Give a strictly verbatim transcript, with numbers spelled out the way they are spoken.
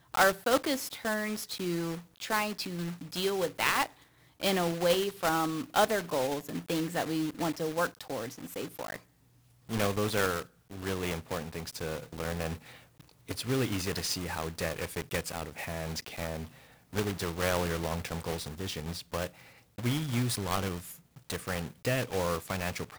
our focus turns to trying to deal with that and away from other goals and things that we want to work towards and save for. You know, those are really important things to learn, and it's really easy to see how debt, if it gets out of hand, can really derail your long-term goals and visions. But we use a lot of different debt or financial